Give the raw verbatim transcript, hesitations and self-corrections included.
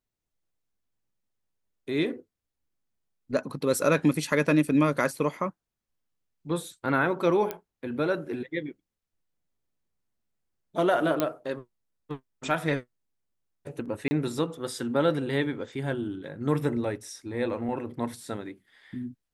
ايه. لا، كنت بسألك مفيش حاجة تانية في دماغك عايز تروحها؟ بص انا عاوز اروح البلد اللي هي بيبقى- اه لا لا لا، مش عارف هي بتبقى فين بالظبط، بس البلد اللي هي بيبقى فيها النورذرن لايتس، اللي هي الانوار اللي بتنور في السما دي.